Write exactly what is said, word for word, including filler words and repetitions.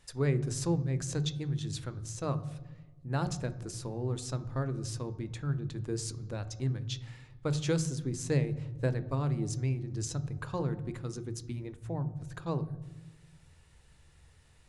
This way, the soul makes such images from itself, not that the soul or some part of the soul be turned into this or that image, but just as we say that a body is made into something colored because of its being informed with color.